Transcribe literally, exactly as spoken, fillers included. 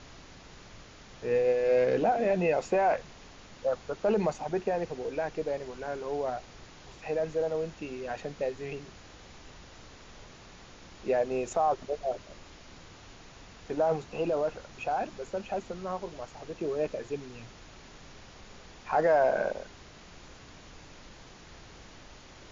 إيه لا يعني اصل هي- يعني كنت بتكلم مع صاحبتي يعني، فبقول لها كده يعني، بقول لها اللي هو مستحيل انزل انا وانتي عشان تعزميني. يعني صعب إن أنا- قلت لها مستحيل اوافق، مش عارف، بس انا مش حاسس ان انا هخرج مع صاحبتي وهي تعزمني يعني. حاجه